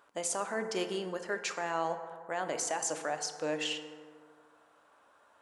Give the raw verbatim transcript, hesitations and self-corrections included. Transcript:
They saw her digging with her trowel round a sassafras bush.